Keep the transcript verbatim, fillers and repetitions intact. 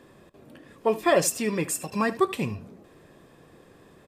Well, first you mixed up my booking.